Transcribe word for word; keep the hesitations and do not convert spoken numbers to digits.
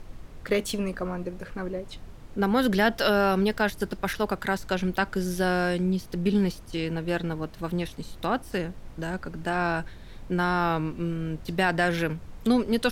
креативные команды вдохновлять? На мой взгляд, э, мне кажется, это пошло как раз, скажем так, из-за нестабильности, наверное, вот во внешней ситуации, да, когда на м, тебя даже, ну, не то